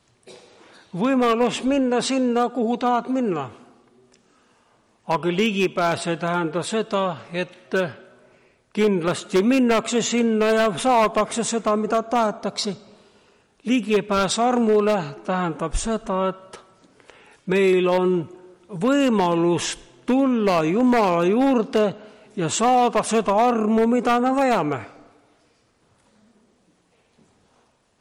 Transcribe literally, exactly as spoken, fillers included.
Võimalus minna sinna, kuhu tahad minna. Aga ligipääs ei tähenda seda, et kindlasti minnakse sinna ja saadakse seda, mida tahetakse. Ligipääs armule tähendab seda, et meil on võimalus tulla Jumala juurde ja saada seda armu, mida me vajame.